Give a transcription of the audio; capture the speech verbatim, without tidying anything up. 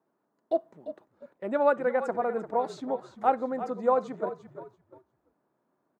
Oh, punto. E andiamo avanti ragazzi a parlare del prossimo argomento di oggi. Per...